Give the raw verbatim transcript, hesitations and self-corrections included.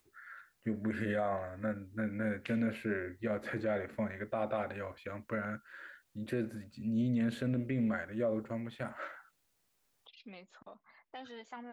就不一样了。那那那真的是要在家里放一个大大的药箱，不然你这自己你一年生的病买的药都装不下。是没错，但是相对